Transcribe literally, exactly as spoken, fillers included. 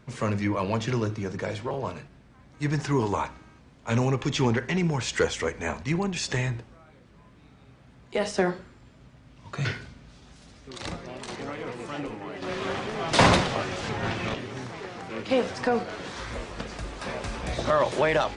in front of you, I want you to let the other guys roll on it. You've been through a lot. I don't want to put you under any more stress right now. Do you understand? Yes, sir. Okay. Okay, let's go. Earl, wait up.